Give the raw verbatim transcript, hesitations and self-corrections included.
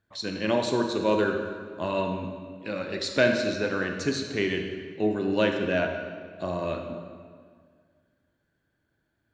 and, and all sorts of other um, uh, expenses that are anticipated over the life of that uh,